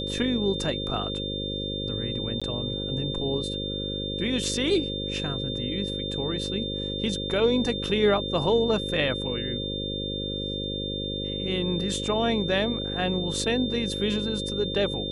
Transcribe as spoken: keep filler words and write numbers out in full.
Two will take part. The reader went on, and then paused. Do you see? Shouted the youth victoriously. He's going to clear up the whole affair for you. In destroying them, and will send these visitors to the devil.